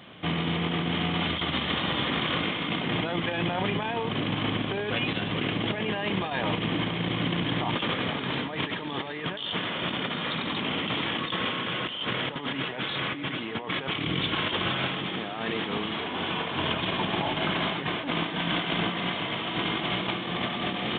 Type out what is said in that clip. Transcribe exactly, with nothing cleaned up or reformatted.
So then, how many miles? thirty? twenty-nine miles. Oh, it might become a high, is it? Double D clutch, leave the gearbox up. Yeah, and it goes.